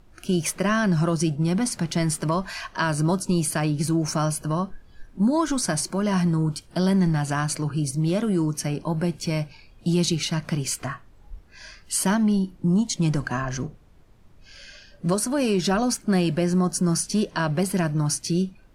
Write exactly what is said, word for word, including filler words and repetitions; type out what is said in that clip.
k ich strán hroziť nebezpečenstvo a zmocní sa ich zúfalstvo, môžu sa spoľahnúť len na zásluhy zmierujúcej obete Ježiša Krista. Sami nič nedokážu. Vo svojej žalostnej bezmocnosti a bezradnosti